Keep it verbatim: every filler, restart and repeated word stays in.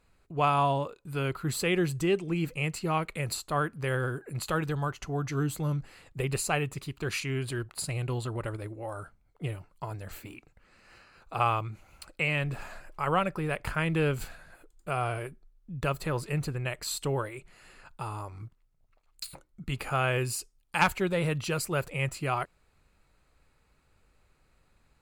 While the Crusaders did leave Antioch and start their and started their march toward Jerusalem, they decided to keep their shoes or sandals or whatever they wore, you know, on their feet. Um, and ironically, that kind of uh, dovetails into the next story, um, because after they had just left Antioch,